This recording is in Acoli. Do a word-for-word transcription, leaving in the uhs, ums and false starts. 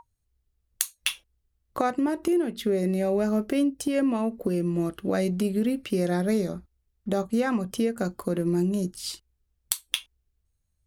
Kot matin ocwer-ni oweko piny tye ma okwe mot wa i digri pyera aryo dok yamo tye ka kodo mangich.